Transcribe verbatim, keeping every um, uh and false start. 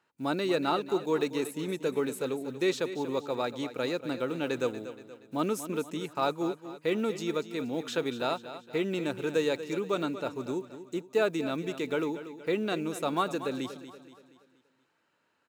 ಮನೆಯ ನಾಲ್ಕು ಗೋಡೆಗೆ ಸೀಮಿತಗೊಳಿಸಲು ಉದ್ದೇಶಪೂರ್ವಕವಾಗಿ ಪ್ರಯತ್ನಗಳು ನಡೆದವು. ಮನುಸ್ಮೃತಿ ಹಾಗೂ ಹೆಣ್ಣು ಜೀವಕ್ಕೆ ಮೋಕ್ಷವಿಲ್ಲ, ಹೆಣ್ಣಿನ ಹೃದಯ ಕಿರುಬನಂತಹುದು ಇತ್ಯಾದಿ ನಂಬಿಕೆಗಳು ಹೆಣ್ಣನ್ನು ಸಮಾಜದಲ್ಲಿ